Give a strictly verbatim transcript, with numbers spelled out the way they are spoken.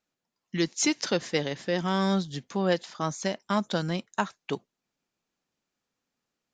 Le titre fait référence du poète français Antonin Artaud.